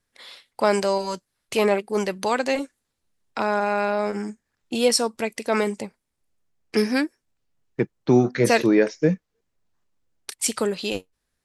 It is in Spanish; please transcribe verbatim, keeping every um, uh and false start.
cuando tiene algún desborde. am, y eso prácticamente. Ujú. ¿Que tú que Ser estudiaste? psicología.